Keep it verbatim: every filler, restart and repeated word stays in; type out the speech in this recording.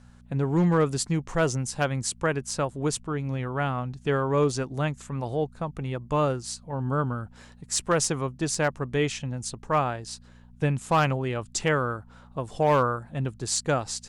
and the rumor of this new presence having spread itself whisperingly around, there arose at length from the whole company a buzz or murmur, expressive of disapprobation and surprise, then finally of terror, of horror, and of disgust.